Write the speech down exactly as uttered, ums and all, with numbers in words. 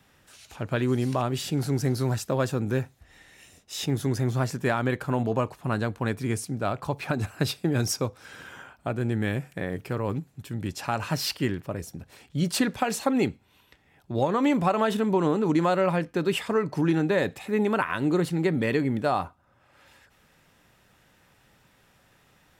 팔팔이구 님 마음이 싱숭생숭하시다고 하셨는데 싱숭생숭하실 때 아메리카노 모바일 쿠폰 한 장 보내드리겠습니다. 커피 한 잔 하시면서 아드님의 결혼 준비 잘 하시길 바라겠습니다. 이칠팔삼 님 원어민 발음하시는 분은 우리말을 할 때도 혀를 굴리는데 테디님은 안 그러시는 게 매력입니다.